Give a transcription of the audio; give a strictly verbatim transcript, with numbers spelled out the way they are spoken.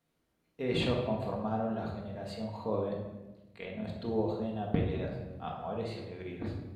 Ellos conformaron la generación joven, que no estuvo ajena a peleas, amores y alegrías.